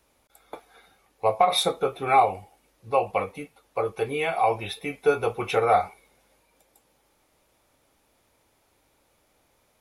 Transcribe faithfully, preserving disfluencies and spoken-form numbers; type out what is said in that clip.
La part septentrional del partit pertanyia al districte de Puigcerdà.